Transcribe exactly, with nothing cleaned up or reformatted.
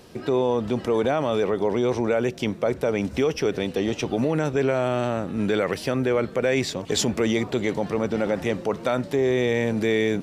De un programa de recorridos rurales que impacta a veintiocho de treinta y ocho comunas de la, de la región de Valparaíso. Es un proyecto que compromete una cantidad importante de,